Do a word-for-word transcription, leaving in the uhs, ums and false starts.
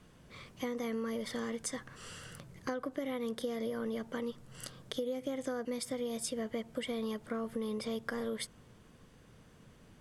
Kääntäen Maiju-Saaritsa. Alkuperäinen kieli on japani. Kirja kertoo mestari etsivä Peppusen ja Brownin seikkailusta